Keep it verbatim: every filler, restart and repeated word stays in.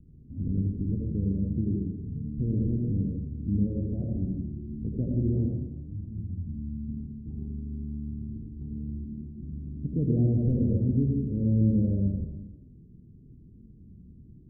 The I S O one hundred, and uh,